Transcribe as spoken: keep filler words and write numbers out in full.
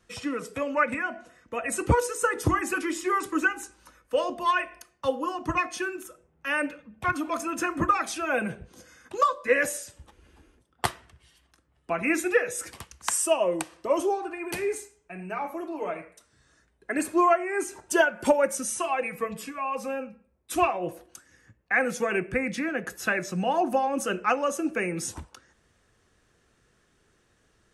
Shearers film right here, but it's supposed to say twentieth Century Shearers presents, followed by a Willow Productions and Benjamin Entertainment production. Not this. But here's the disc. So, those were all the D V Ds, and now for the Blu-ray. And this Blu-ray is Dead Poets Society from two thousand twelve. And it's rated P G and it contains mild violence and adolescent themes.